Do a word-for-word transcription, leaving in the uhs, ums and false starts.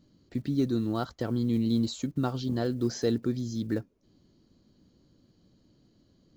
Pupille de noir termine une ligne submarginale d'ocelles peu visible.